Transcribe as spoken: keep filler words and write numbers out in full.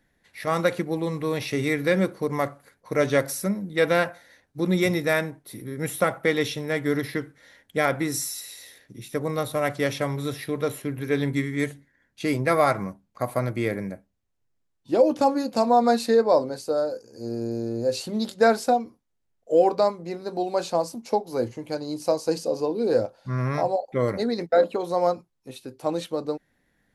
Şu andaki bulunduğun şehirde mi kurmak kuracaksın ya da bunu yeniden t- müstakbel eşinle görüşüp ya biz işte bundan sonraki yaşamımızı şurada sürdürelim gibi bir şeyin de var mı? Kafanı bir yerinde. Ya o tabii tamamen şeye bağlı. Mesela e, ya şimdi gidersem oradan birini bulma şansım çok zayıf. Çünkü hani insan sayısı azalıyor ya. Hı hı, Ama doğru. ne bileyim belki o zaman işte tanışmadığım